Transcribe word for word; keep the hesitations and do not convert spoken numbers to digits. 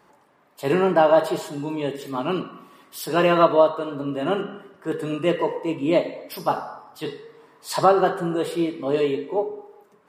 재료는 다 같이 순금이었지만은 스가랴가 보았던 등대는 그 등대 꼭대기에 추발, 즉 사발 같은 것이 놓여 있고